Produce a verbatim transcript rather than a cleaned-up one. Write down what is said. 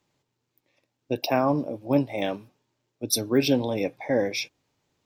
The town of Windham was originally a parish.